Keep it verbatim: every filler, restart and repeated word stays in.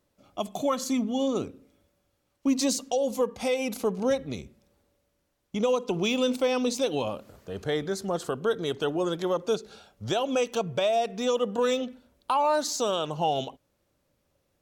Of course he would. We just overpaid for Britney. You know what the Whelan family said? Well, they paid this much for Britney. If they're willing to give up this, they'll make a bad deal to bring our son home.